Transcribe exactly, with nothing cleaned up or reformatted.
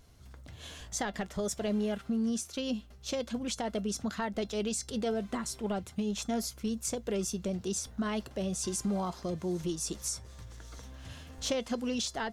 საქართველოს პრემიერ-მინისტრი შეერთებული შტატების მხარდაჭერის კიდევ ერთ დასტურად მიიჩნევს ვიცე-პრეზიდენტის მაიკ პენსის მოახლოებულ ვიზიტს. შეერთებული შტატ